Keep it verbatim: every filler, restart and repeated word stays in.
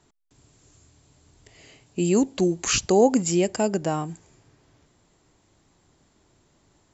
ютуб что где когда